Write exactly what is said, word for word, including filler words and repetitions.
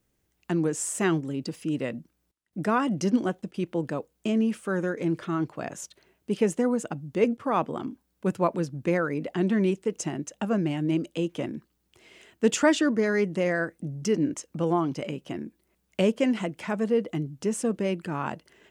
and was soundly defeated. God didn't let the people go any further in conquest because there was a big problem with what was buried underneath the tent of a man named Achan. The treasure buried there didn't belong to Achan. Achan had coveted and disobeyed God,